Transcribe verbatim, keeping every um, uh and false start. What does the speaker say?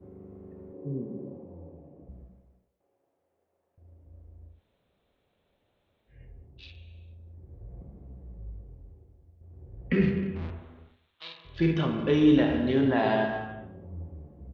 Ừm. Phim thần y là hình như là